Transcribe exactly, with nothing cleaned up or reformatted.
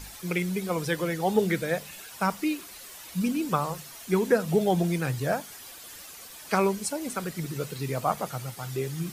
merinding kalau misalnya gue lagi ngomong gitu ya. Tapi minimal ya udah gue ngomongin aja. Kalau misalnya sampai tiba-tiba terjadi apa-apa karena pandemi